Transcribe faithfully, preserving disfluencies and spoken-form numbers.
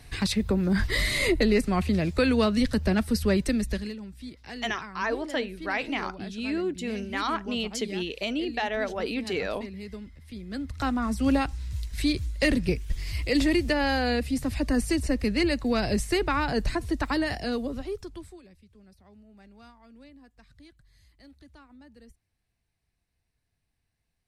حاشيكم اللي يسمعوا فينا الكل وضيق التنفس ويتم استغلالهم في And I will tell you right now, you do not need to be any better at what you do. في منطقة معزولة في إرجاء. الجريدة في صفحتها السادسة كذلك والسابعة تحثت على وضعية الطفولة في تونس عموما وعنوانها التحقيق انقطاع مدرسة